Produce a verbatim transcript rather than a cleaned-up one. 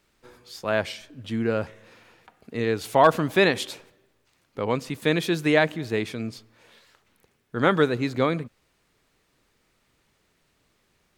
slash Judah is far from finished. But once he finishes the accusations, remember that he's going to